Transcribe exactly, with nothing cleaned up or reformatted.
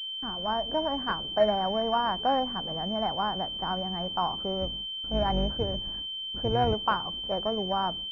ถามว่าก็เคยถามไปแล้วเว้ยว่าก็เลยถามไปแล้วเนี่ยแหละว่าแบบจะเอายังไงต่อคือคืออันนี้คือคือเลิกหรือเปล่าแกก็รู้ว่า